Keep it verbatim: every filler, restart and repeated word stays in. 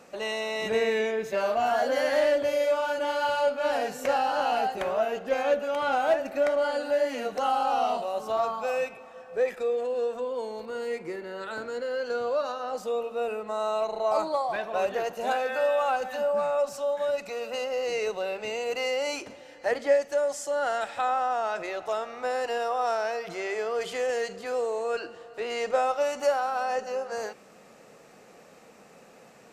ليلي شرى ليلي وانا بسات وجد واذكر اللي ضاف اصفق بالكوف ومقنع من الواصل بالمره بدت هدوات وصلك في ضميري هرجت الصحافي يطمن والجيوش تجول في بغداد من